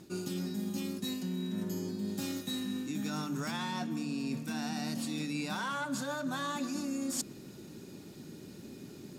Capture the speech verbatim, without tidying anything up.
You're gonna drive me back to the arms of my youth.